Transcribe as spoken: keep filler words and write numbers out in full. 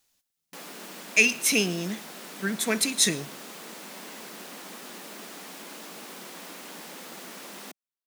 eighteen through twenty-two,